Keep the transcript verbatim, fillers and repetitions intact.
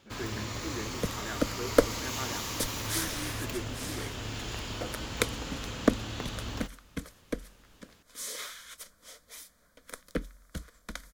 对人工人力考量和可开发量中居世界第一位。